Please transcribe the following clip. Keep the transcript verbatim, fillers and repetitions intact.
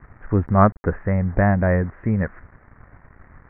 was not the same band I had seen it